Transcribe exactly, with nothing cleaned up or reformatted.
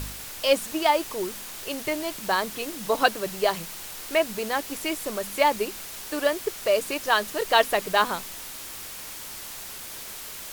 S B I ਕੋਲ internet banking ਬਹੁਤ ਵਧੀਆ ਹੈ। ਮੈਂ ਬਿਨਾਂ ਕਿਸੇ ਸਮੱਸਿਆ ਦੇ ਤੁਰੰਤ ਪੈਸੇ ਟ੍ਰਾਂਸਫਰ ਕਰ ਸਕਦਾ ਹਾਂ।